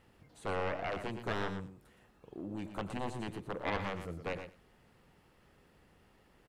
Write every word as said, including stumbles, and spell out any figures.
So I think um, we continuously need to put all hands on deck.